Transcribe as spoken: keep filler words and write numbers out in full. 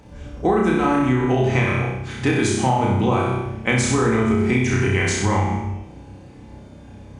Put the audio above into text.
Order the nine-year-old Hannibal dip his palm in blood and swear an oath of hatred against Rome.